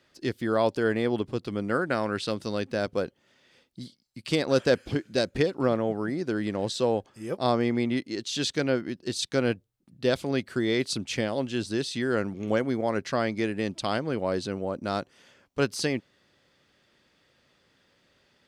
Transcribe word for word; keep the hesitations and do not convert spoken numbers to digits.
if you're out there and able to put the manure down or something like that. But you, you can't let that that pit run over either, you know. So yep. um, I mean, it's just gonna it's gonna definitely create some challenges this year, and when we want to try and get it in timely wise and whatnot. But at the same